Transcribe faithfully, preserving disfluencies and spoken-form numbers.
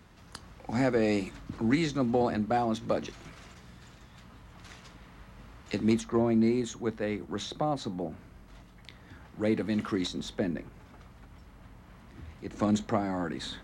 will have a reasonable and balanced budget. It meets growing needs with a responsible rate of increase in spending. It funds priorities.